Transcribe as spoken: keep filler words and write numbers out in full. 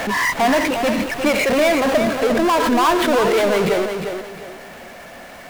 है ना, कितने मतलब एकदम आसमान छू होते हैं भाई जब